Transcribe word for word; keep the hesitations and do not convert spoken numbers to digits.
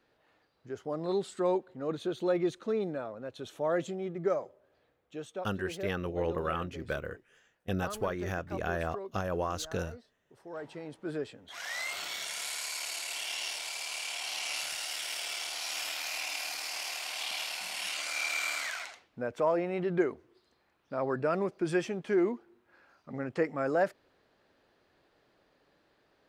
Just one little stroke. Notice this leg is clean now, and that's as far as you need to go. Just up understand the, the world around land, you better, and that's why you have the ayahuasca. The before I change positions. And that's all you need to do. Now we're done with position two. I'm going to take my left